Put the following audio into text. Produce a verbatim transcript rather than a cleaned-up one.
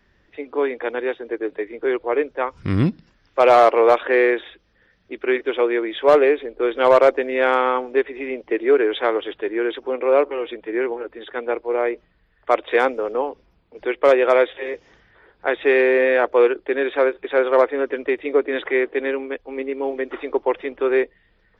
cinco y en Canarias entre treinta y cinco y el cuarenta, uh-huh. para rodajes y proyectos audiovisuales. Entonces Navarra tenía un déficit de interiores, o sea, los exteriores se pueden rodar, pero los interiores, bueno, tienes que andar por ahí parcheando, ¿no? Entonces para llegar a ese, a ese, a poder tener esa, esa desgrabación del treinta y cinco, tienes que tener un, un mínimo un veinticinco por ciento de,